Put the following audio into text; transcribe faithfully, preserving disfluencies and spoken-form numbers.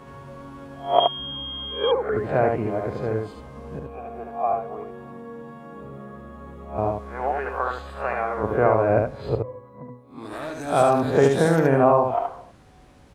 Pretty tacky, like I said. It's been five weeks. Uh, it won't be the first thing I've ever felt that. So, um, stay tuned and I'll